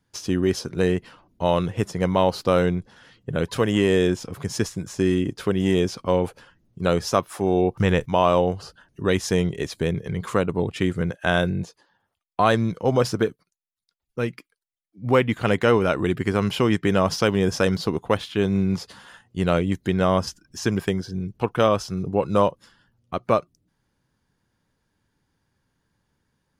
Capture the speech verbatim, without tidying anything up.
to you recently on hitting a milestone, you know, twenty years of consistency, twenty years of, you know, sub four minute miles racing. It's been an incredible achievement. And I'm almost a bit like, where do you kind of go with that really? Because I'm sure you've been asked so many of the same sort of questions, you know, you've been asked similar things in podcasts and whatnot, uh, but